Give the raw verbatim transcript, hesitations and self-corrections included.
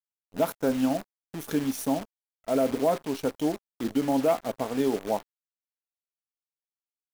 D'Artagnan, tout frémissant, alla droit au château et demanda à parler au roi.